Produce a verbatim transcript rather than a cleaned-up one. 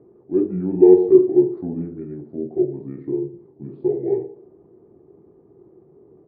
When do you last have a truly meaningful conversation with someone?